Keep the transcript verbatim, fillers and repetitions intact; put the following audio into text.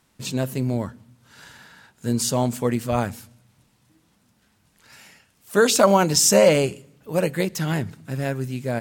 It's nothing more than Psalm forty-five. First, I wanted to say, what a great time I've had with you guys.